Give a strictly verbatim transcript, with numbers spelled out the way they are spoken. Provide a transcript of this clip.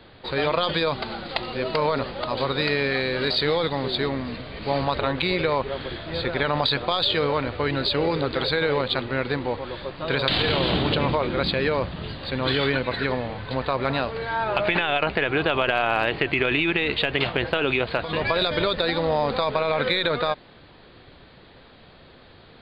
Se dio rápido y después, bueno, a partir de ese gol consiguió un, jugamos más tranquilo, se crearon más espacio y bueno, después vino el segundo, el tercero y bueno, ya el primer tiempo tres a cero, mucho mejor, gracias a Dios se nos dio bien el partido como, como estaba planeado. Apenas agarraste la pelota para ese tiro libre, ¿ya tenías pensado lo que ibas a hacer? Cuando paré la pelota, ahí como estaba parado el arquero, estaba...